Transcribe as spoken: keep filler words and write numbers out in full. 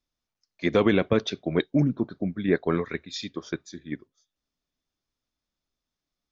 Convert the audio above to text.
Quedaba el Apache como el único que cumplía con los requisitos exigidos.